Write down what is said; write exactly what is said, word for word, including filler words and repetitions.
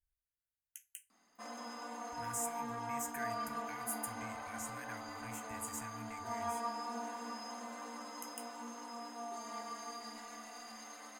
Na sun go dey sky throughout today as weather go reach thirty-seven degrees.